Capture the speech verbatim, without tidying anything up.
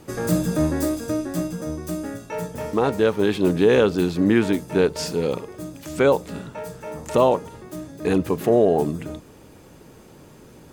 My definition of jazz is music that's uh, felt, thought, and performed